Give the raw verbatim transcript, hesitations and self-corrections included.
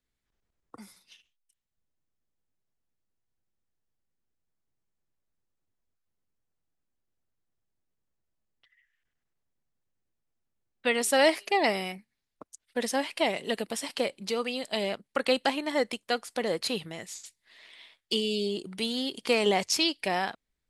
Pero ¿sabes qué? Pero ¿sabes qué? Lo que pasa es que yo vi, eh, porque hay páginas de TikToks, pero de chismes. Y vi que la chica